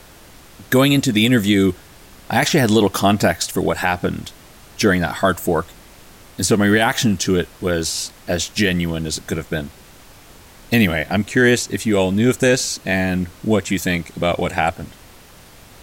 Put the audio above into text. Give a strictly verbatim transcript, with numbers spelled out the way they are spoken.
going into the interview, I actually had little context for what happened during that hard fork. And so my reaction to it was as genuine as it could have been. Anyway, I'm curious if you all knew of this and what you think about what happened.